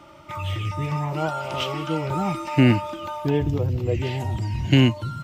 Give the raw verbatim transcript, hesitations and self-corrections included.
ये हमारा वो जो है ना पेड़ जो है लगे हैं